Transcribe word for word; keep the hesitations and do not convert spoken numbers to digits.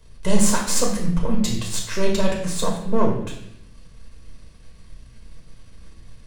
There sat something pointed straight out of the soft mould.